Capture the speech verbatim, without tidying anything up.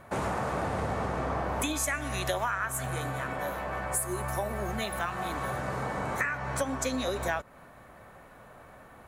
丁香鱼的话，它是远洋的，属于澎湖那方面的，它中间有一条。